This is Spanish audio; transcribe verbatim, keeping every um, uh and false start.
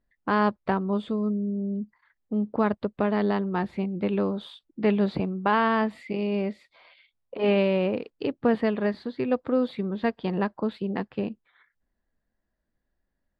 Adaptamos un, un cuarto para el almacén de los, de los envases, eh, y pues el resto sí lo producimos aquí en la cocina, que